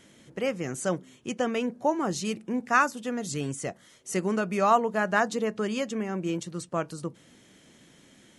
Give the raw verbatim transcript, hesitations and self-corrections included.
prevenção e também como agir em caso de emergência. Segundo a bióloga da Diretoria de Meio Ambiente dos Portos do